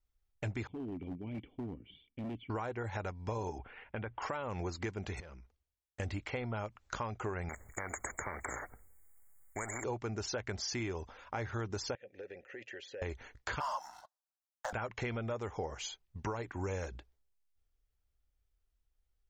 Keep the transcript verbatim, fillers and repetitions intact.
And behold, a white horse, and its rider had a bow, and a crown was given to him. And he came out conquering and to conquer. When he opened the second seal, I heard the second living creature say, "Come!" And out came another horse, bright red.